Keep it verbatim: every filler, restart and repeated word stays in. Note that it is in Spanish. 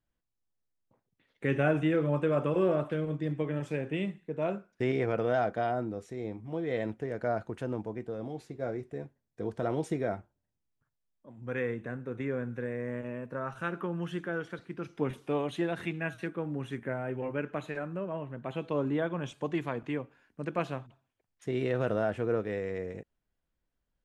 ¿Qué tal, tío? ¿Cómo te va todo? Hace un tiempo que no sé de ti. ¿Qué tal? Sí, es verdad, acá ando, sí. Muy bien, estoy acá escuchando un poquito de música, ¿viste? ¿Te gusta la música? Hombre, y tanto, tío, entre trabajar con música de los casquitos puestos, ir al gimnasio con música y volver paseando, vamos, me paso todo el día con Spotify, tío. ¿No te pasa? Sí, es verdad, yo creo que